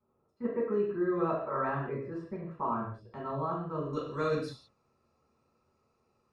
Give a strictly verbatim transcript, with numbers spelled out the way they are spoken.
Typically grew up around existing farms and along the l- roads